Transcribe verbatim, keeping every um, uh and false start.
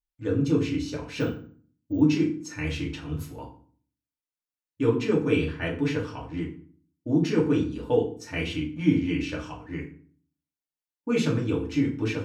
仍旧是小圣，无智才是成佛。有智慧还不是好日，无智慧以后才是日日是好日。为什么有智不是